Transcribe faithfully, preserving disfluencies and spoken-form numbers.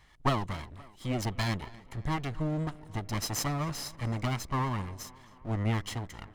Well then, he is a bandit, compared to whom the Decisaris and the Gasparones were mere children.